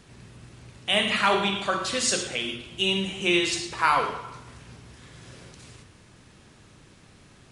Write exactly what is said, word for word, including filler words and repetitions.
and how we participate in his power.